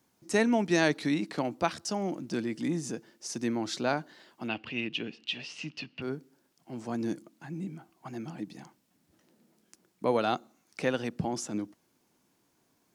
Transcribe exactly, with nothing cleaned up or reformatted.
Tellement bien accueillis qu'en partant de l'église ce dimanche-là, on a prié Dieu, Dieu, si tu peux, envoie-nous un hymne, on aimerait bien. Bon voilà, quelle réponse à nous.